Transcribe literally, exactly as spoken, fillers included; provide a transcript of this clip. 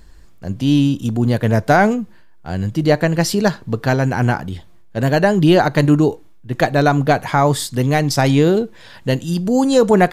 Nanti ibunya akan datang, uh, nanti dia akan kasihlah bekalan anak dia. Kadang-kadang dia akan duduk dekat dalam guard house dengan saya dan ibunya pun akan